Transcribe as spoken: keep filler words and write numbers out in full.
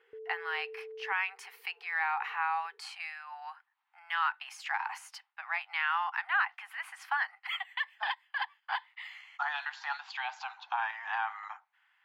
and, like, trying to figure out how to not be stressed. But right now, I'm not, because this is fun. I understand the stress. I'm, I am